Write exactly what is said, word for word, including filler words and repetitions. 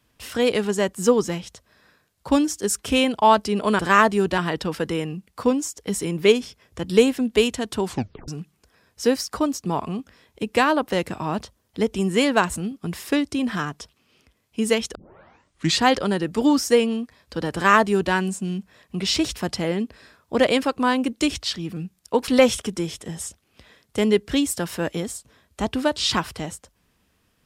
Frei übersetzt so sagt, Kunst ist kein Ort, den ohne Radio da halt zu verdienen. Kunst ist ein Weg, das Leben besser zu verlösen. Selbst Kunst morgen, egal ob welcher Ort, lädt ihn Seel wassen und füllt ihn hart. Hier sagt, wie schalt unter de Brus singen, oder das Radio tanzen, ein Geschicht vertellen oder einfach mal ein Gedicht schreiben, auch vielleicht Gedicht ist. Denn der Preis dafür ist, dass du was schafft hast.